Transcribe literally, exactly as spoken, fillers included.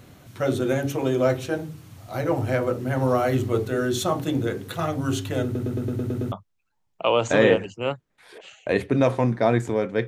presidential election. I don't have it memorized, but there is something that Congress can. Aber ist doch Ey, ehrlich, ne? ich bin davon gar nicht so weit weg.